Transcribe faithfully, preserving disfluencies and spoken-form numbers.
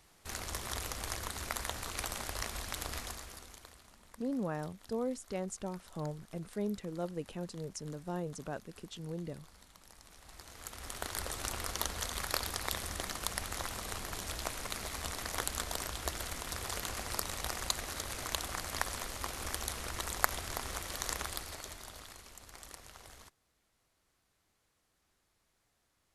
Meanwhile, Doris danced off home and framed her lovely countenance in the vines about the kitchen window.